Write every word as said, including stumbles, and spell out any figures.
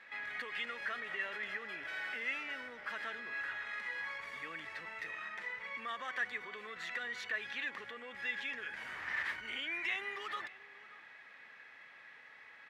時の神である世に永遠を語るのか。世にとっては瞬きほどの時間しか生きることのできぬ人間ごとき